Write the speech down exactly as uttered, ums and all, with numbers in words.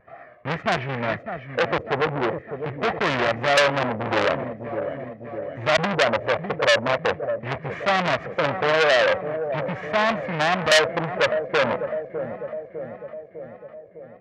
Nesnažíme o to, čo vedie k pokoju a vzájomnému budovaniu. Zabúdame častokrát na to, že ty sám máš k tomu prejave, že ty sám si nám dal príklad k tomu.